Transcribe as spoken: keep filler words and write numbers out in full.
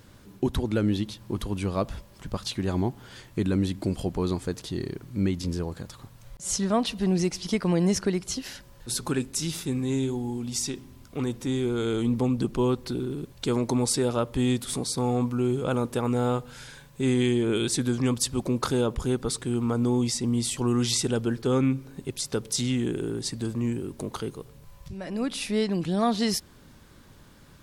autour de la musique, autour du rap plus particulièrement, et de la musique qu'on propose en fait, qui est Made in zéro quatre, quoi. Sylvain, tu peux nous expliquer comment est né ce collectif ? Ce collectif est né au lycée. On était euh, une bande de potes euh, qui avons commencé à rapper tous ensemble à l'internat, et euh, c'est devenu un petit peu concret après parce que Mano il s'est mis sur le logiciel Ableton, et petit à petit euh, c'est devenu euh, concret, quoi. Mano, tu es donc l'ingé